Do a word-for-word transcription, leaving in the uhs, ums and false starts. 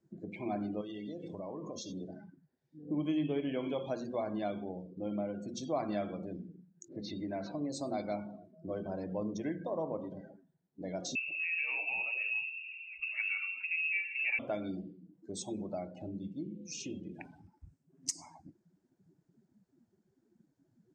그 평안이 너희에게 돌아올 것이니라. 누구든지 너희를 영접하지도 아니하고 너희 말을 듣지도 아니하거든 그 집이나 성에서 나가 너희 발에 먼지를 떨어버리라. 내가 진 땅이 그 성보다 견디기 쉬우리라.